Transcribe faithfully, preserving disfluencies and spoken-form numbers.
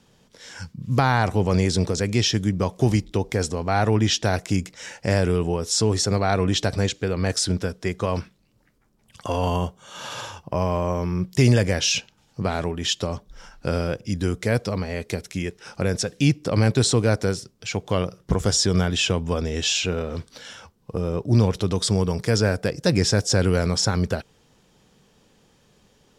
Bárhova nézünk az egészségügybe, a Covidtól kezdve a várólistákig erről volt szó, hiszen a várólistáknál is például megszüntették a, a, a tényleges várólista időket, amelyeket kiírt a rendszer. Itt a mentőszolgálat ez sokkal professzionálisabban és unortodox módon kezelte. Itt egész egyszerűen a számítás